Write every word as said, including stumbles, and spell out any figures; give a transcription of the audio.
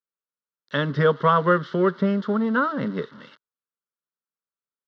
until Proverbs fourteen twenty-nine hit me.